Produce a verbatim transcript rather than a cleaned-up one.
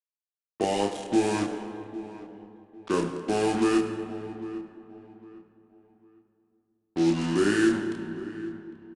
Password confirm it. Full name